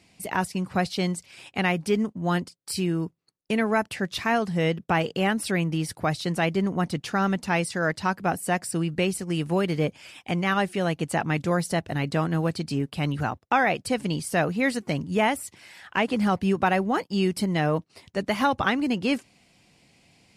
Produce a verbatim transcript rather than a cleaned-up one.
asking questions, and I didn't want to interrupt her childhood by answering these questions. I didn't want to traumatize her or talk about sex, so we basically avoided it. And now I feel like it's at my doorstep and I don't know what to do. Can you help? All right, Tiffany. So here's the thing. Yes, I can help you, but I want you to know that the help I'm going to give